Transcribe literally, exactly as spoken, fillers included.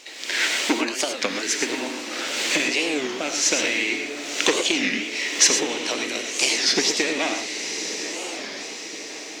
お話あったんですけども、ジェーはっさいを機にそこを旅立って、そしてまあ